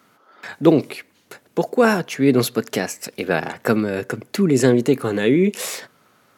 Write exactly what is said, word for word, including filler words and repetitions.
Donc, pourquoi tu es dans ce podcast ? Eh ben, comme, euh, comme tous les invités qu'on a eus,